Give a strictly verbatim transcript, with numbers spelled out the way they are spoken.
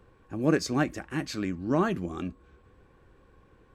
and what it's like to actually ride one,